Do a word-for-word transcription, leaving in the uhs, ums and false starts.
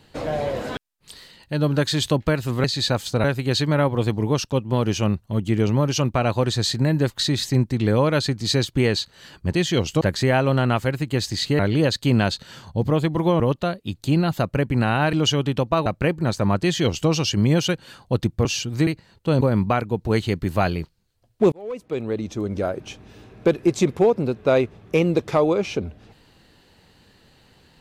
Εν τω μεταξύ, στο Πέρθ, βρέσεις Αυστραλία, έρθηκε σήμερα ο Πρωθυπουργός Σκοτ Μόρισον. Ο κύριος Μόρισον παραχώρησε συνέντευξη στην τηλεόραση της ες μπι ες. Μετήσιος, μεταξύ άλλων, αναφέρθηκε στη σχέση Αυστραλίας-Κίνας. Ο Πρωθυπουργός ρώτα, η Κίνα θα πρέπει να άρρυλωσε ότι το πάγο θα πρέπει να σταματήσει, ωστόσο σημείωσε ότι προσδίδει το εμπάργκο που έχει επιβάλει. We've always been ready to engage, but it's important that they end the coercion.